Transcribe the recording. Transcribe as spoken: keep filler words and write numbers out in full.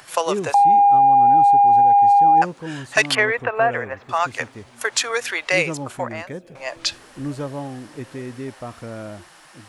full of this. I carried the letter in his pocket for two or three days before answering it.